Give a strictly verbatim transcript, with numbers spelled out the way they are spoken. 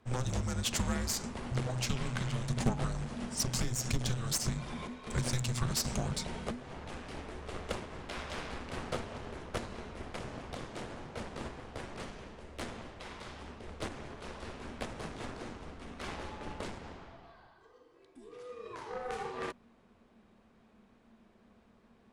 When you manage to rise, more children can join the program, so please give generously. I thank you for your support.